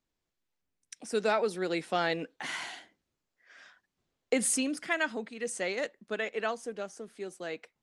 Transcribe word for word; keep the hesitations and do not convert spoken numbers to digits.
So that was really fun. It seems kinda hokey to say it, but it it also does so feels like